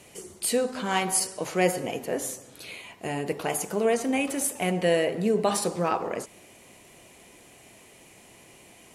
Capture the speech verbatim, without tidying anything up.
Two kinds of resonators, uh, the classical resonators and the new Basso Bravo resonators.